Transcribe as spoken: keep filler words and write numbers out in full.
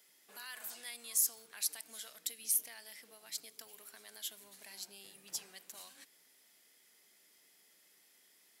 Barwne, nie są aż tak może oczywiste, ale chyba właśnie to uruchamia naszą wyobraźnię i widzimy to